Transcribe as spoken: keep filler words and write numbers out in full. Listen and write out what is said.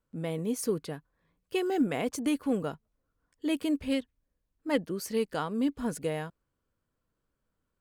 میں نے سوچا کہ میں میچ دیکھوں گا لیکن پھر میں دوسرے کام میں پھنس گیا۔